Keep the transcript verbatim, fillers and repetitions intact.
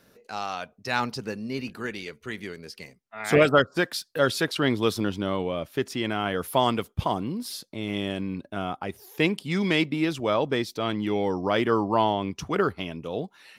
uh, down to the nitty gritty of previewing this game. All so right. as our six, our six rings listeners know, uh, Fitzy and I are fond of puns, and uh, I think you may be as well based on your right or wrong Twitter handle.